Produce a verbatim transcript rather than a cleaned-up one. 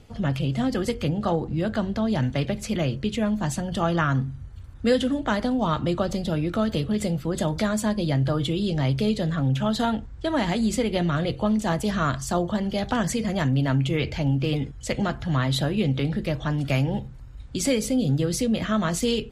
同埋其他組織警告，如果咁多人被逼撤離，必將發生災難。美國總統拜登話，美國正在與該地區政府就加沙嘅人道主義危機進行磋商，因為喺以色列嘅猛烈轟炸之下，受困嘅巴勒斯坦人面臨住停電、食物同埋水源短缺嘅困境。以色列聲言要消滅哈馬斯，